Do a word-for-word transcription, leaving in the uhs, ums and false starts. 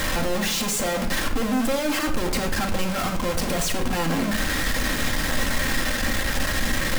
Oh, she said, would be very happy to accompany her uncle to Guestwick Manor.